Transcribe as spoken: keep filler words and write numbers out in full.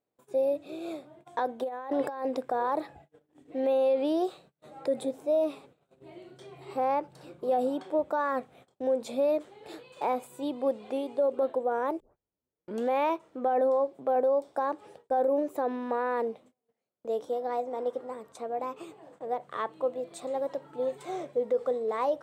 से अज्ञान का अंधकार, मेरी तुझसे है यही पुकार। मुझे ऐसी बुद्धि दो भगवान, मैं बड़ों बड़ों का करूं सम्मान। देखिए गाइस, मैंने कितना अच्छा पढ़ा है। अगर आपको भी अच्छा लगा तो प्लीज़ वीडियो को लाइक